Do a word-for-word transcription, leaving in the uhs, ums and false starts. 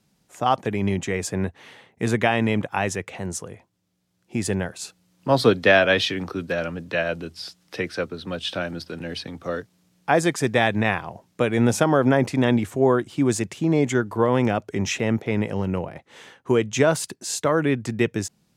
thought that he knew Jason is a guy named Isaac Hensley. He's a nurse. I'm also a dad. I should include that. I'm a dad that takes up as much time as the nursing part. Isaac's a dad now, but in the summer of nineteen ninety-four, he was a teenager growing up in Champaign, Illinois, who had just started to dip his